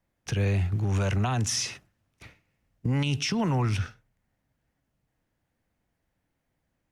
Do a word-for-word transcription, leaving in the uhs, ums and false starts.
dintre guvernanți, niciunul